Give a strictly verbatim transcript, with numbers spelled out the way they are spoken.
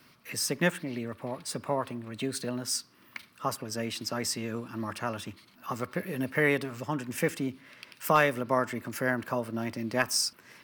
is significantly report, supporting reduced illness, hospitalisations, I C U and mortality. Of a, in a period of one hundred fifty-five laboratory confirmed COVID nineteen deaths,